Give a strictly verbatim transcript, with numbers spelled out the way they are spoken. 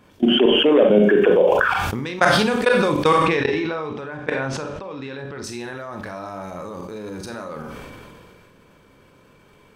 uso solamente tapabocas. Me imagino que el doctor Queré y la doctora Esperanza todo el día les persiguen en la bancada, eh, senador.